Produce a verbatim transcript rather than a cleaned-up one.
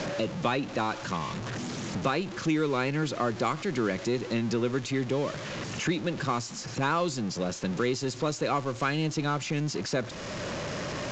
at Byte dot com. Byte clear aligners are doctor-directed and delivered to your door. Treatment costs thousands less than braces, plus they offer financing options, except